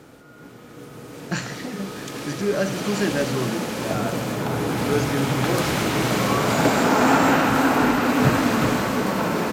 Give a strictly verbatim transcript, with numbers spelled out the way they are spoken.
Es que así es cosas las dos. Claro. Pero es que